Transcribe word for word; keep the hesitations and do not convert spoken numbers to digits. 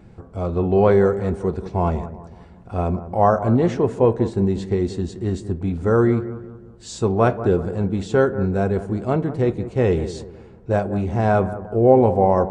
uh, the lawyer and for the client. Um, our initial focus in these cases is to be very selective and be certain that if we undertake a case, that we have all of our